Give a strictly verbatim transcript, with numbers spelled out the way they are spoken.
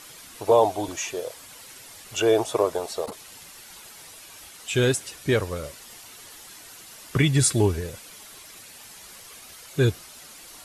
Вам будущее. Джеймс Робинсон. Часть первая. Предисловие. Это